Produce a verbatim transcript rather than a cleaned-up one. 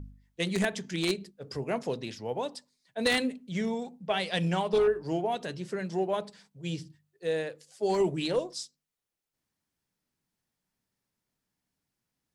Then you have to create a program for this robot. And then you buy another robot, a different robot with uh, four wheels.